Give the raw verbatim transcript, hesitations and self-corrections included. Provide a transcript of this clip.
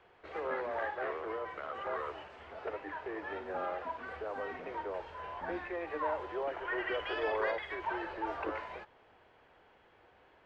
So, uh, Master West, that's going to be staging uh, down by the Kingdome. Any change in that? Would you like to move up to Orel two three two, correction?